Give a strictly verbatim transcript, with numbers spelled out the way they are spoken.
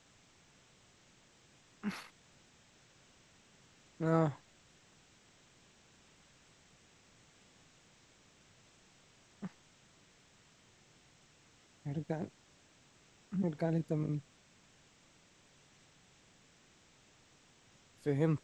اه. نرجع نرجع لي تمام. فهمت.